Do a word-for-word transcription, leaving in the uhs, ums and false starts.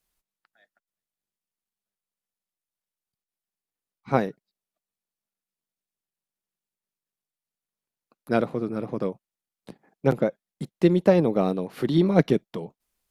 はい。なるほど、なるほど。なんか行ってみたいのが、あの、フリーマーケット。